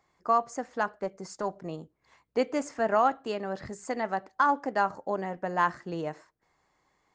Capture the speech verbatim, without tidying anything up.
Kaapse vlakte te stop nie. Dit is verraad teenoor gesinne wat elke dag onder beleg leef.